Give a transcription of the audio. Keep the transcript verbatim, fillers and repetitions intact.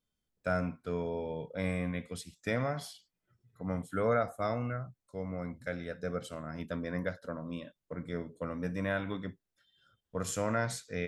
tanto en ecosistemas como en flora, fauna, como en calidad de personas y también en gastronomía, porque Colombia tiene algo que por zonas eh,